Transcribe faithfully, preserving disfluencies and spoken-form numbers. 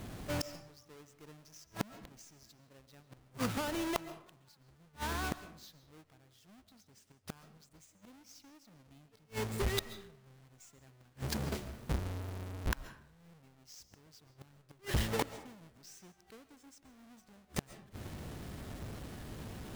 Somos dois grandes cúmplices de um grande amor que nos uniu, que nos chamou para juntos desfrutarmos desse delicioso momento de amar e ser amado. Ai, meu esposo amado, confio em você todas as palavras do altar.